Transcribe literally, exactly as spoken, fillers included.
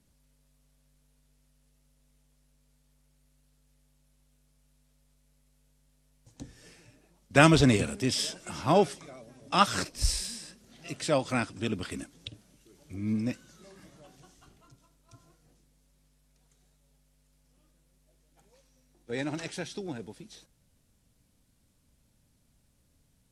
Dames en heren, het is half acht. Ik zou graag willen beginnen. Nee. Wil jij nog een extra stoel hebben of iets?